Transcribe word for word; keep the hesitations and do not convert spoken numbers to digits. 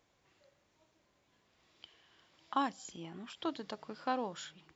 асия ну что ты такой хороший